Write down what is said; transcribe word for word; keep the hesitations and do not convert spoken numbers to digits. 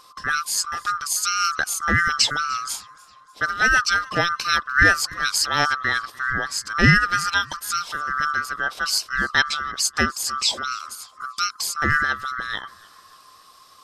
Grace, nothing to see but snowy trees. For the village of Point Camp is quite small and near the forest, and all the visitor can see through the windows of our first floor bedroom are stumps and trees, with deep snow everywhere.